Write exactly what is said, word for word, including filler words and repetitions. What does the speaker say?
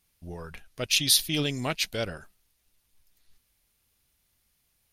ward, but she's feeling much better.